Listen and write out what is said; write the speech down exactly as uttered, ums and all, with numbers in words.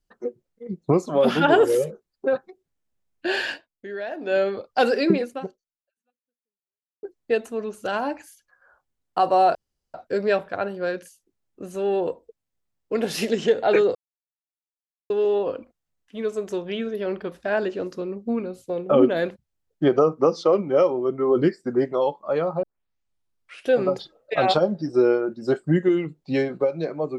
Ich muss mal gucken, Was? oder? Wie random. Also irgendwie, es macht jetzt, wo du es sagst, aber irgendwie auch gar nicht, weil es so unterschiedliche, also so, Dinos sind so riesig und gefährlich und so ein Huhn ist so ein Huhn Aber, einfach. ja, das, das schon, ja, aber wenn du überlegst, die legen auch Eier halt. Und Stimmt. ansch- Ja. anscheinend diese, diese Flügel, die werden ja immer so